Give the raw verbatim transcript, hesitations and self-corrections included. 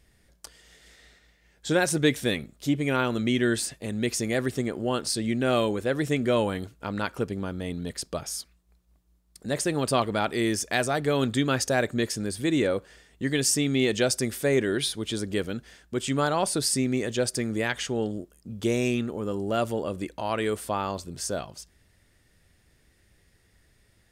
So that's the big thing, keeping an eye on the meters and mixing everything at once so you know with everything going, I'm not clipping my main mix bus. Next thing I want to talk about is as I go and do my static mix in this video, you're going to see me adjusting faders, which is a given, but you might also see me adjusting the actual gain or the level of the audio files themselves.